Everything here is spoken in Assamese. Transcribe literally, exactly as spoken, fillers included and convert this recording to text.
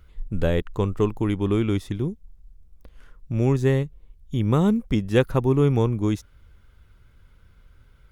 ডায়েট কণ্ট্ৰল কৰিবলৈ লৈছিলোঁ। মোৰ যে ইমান পিজ্জা খাবলৈ মন গৈছে।